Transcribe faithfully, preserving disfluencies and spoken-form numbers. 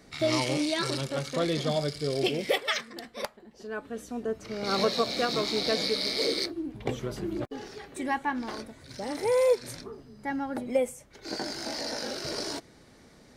T'as eu combien? On n'intéresse pas les gens avec les robots. J'ai l'impression d'être un reporter dans une case de boue. Celui-là, c'est bizarre. Tu dois pas mordre. Arrête! T'as mordu. Laisse.